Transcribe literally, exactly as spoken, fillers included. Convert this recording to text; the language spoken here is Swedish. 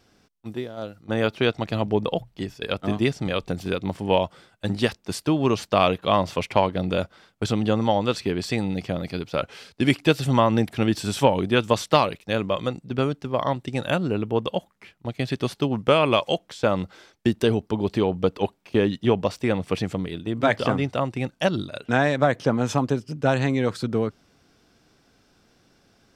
Det är, men jag tror att man kan ha både och i sig. Att det ja. är det som är autentiskt. Att man får vara en jättestor och stark och ansvarstagande. Som Jan Emanuel skrev i sin krönika. Typ så här, det viktigaste för man inte kunna visa sig svag, det är att vara stark. Nej, bara, men det behöver inte vara antingen eller, eller både och. Man kan ju sitta och storböla och sen bita ihop och gå till jobbet och eh, jobba sten för sin familj. Det är, bara, det är inte antingen eller. Nej, verkligen. Men samtidigt, där hänger det också då